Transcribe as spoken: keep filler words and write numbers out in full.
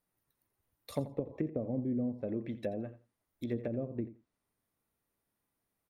Transporté par ambulance à l'hôpital, il est alors déclaré mort.